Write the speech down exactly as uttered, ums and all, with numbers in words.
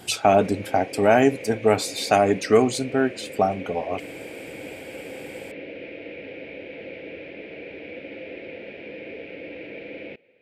had in fact arrived and brushed aside Rosenberg's flying guard.